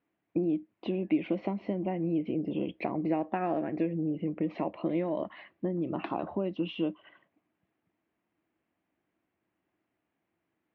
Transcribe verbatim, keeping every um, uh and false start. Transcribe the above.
你就是比如说像现在你已经就是长比较大了嘛，就是你已经不是小朋友了，那你们还会就是